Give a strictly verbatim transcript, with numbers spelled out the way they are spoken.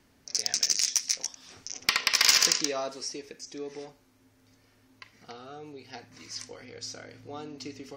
damage. Ugh. Tricky odds. We'll see if it's doable. Um, we had these four here. Sorry. One, two, three, four.